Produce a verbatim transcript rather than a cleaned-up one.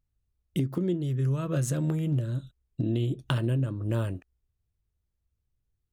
ikumi n'ibiri wabaza mwina ni ana na munaana.